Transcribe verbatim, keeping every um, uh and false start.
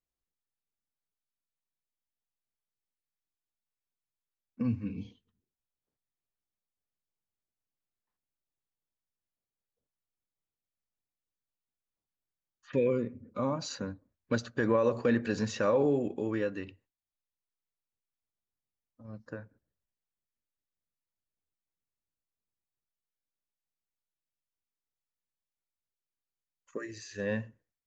Uhum. Foi. Nossa. Mas tu pegou aula com ele presencial ou, ou E A D? Ah, tá. Pois é.